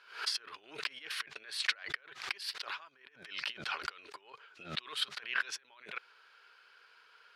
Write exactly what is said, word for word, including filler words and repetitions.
متاثر ہوں کہ یہ فٹنس ٹریکر کس طرح میرے دل کی دھڑکن کو درست طریقے سے مانیٹر